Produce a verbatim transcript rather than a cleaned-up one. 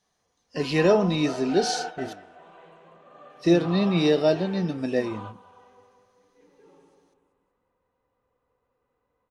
agraw n yidles tirni n yiɣallen inemlayen